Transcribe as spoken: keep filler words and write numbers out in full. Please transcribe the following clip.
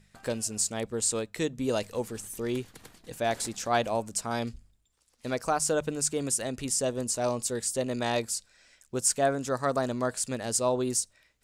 guns and snipers, so it could be like over three if I actually tried all the time. And my class setup in this game is the M P seven, silencer, extended mags, with scavenger, hardline, and marksman as always.